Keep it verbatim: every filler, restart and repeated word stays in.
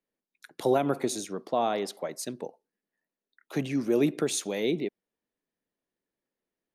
Polemarchus's reply is quite simple. Could you really persuade